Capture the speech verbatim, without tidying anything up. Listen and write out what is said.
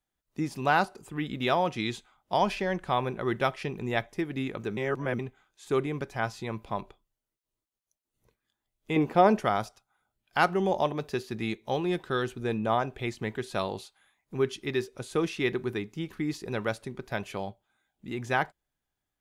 These last three etiologies all share in common a reduction in the activity of the membrane sodium-potassium pump. In contrast, abnormal automaticity only occurs within non-pacemaker cells, in which it is associated with a decrease in the resting potential, the exact